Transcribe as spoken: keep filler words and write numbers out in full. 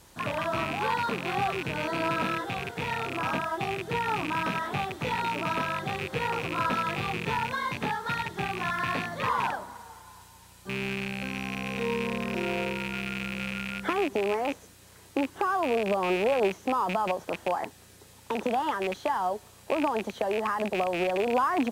Hi, Zoomers! You've probably blown really small bubbles before. And today on the show, we're going to show you how to blow really large